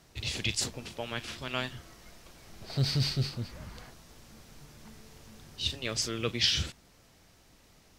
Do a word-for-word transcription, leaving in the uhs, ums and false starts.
Bin ich für die Zukunft bauen, mein Freundlein. Ich finde die aus der Lobby sch...